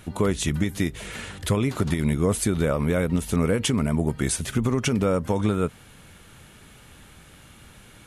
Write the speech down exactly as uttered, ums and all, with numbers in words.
u kojoj će biti toliko divnih gostiju da ja jednostavno rečima ne mogu pisati. Preporučujem da pogleda